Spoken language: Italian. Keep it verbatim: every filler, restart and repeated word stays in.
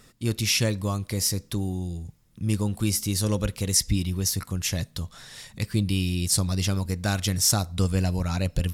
io ti scelgo anche se tu mi conquisti solo perché respiri, questo è il concetto. E quindi insomma diciamo che Dargen sa dove lavorare per